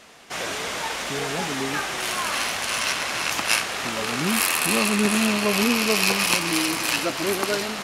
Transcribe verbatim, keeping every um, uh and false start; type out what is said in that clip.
Lovely. Lovely, lovely, lovely, lovely, lovely.